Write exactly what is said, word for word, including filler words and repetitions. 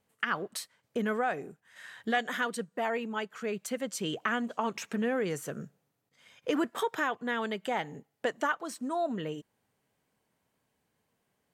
out in a row. Learnt how to bury my creativity and entrepreneurism. It would pop out now and again, but that was normally